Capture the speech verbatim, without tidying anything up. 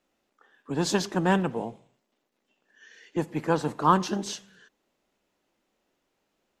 For this is commendable, if because of conscience